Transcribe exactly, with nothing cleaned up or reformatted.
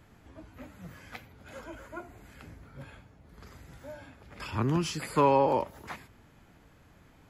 楽しそう。